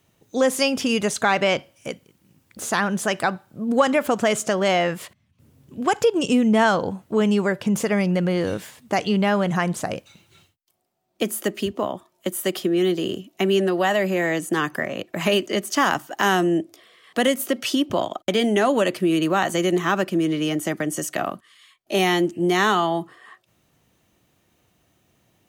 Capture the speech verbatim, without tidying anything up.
listening to you describe it, it sounds like a wonderful place to live. What didn't you know when you were considering the move that you know in hindsight? It's the people. It's the community. I mean, the weather here is not great, right? It's tough. Um, but it's the people. I didn't know what a community was. I didn't have a community in San Francisco. And now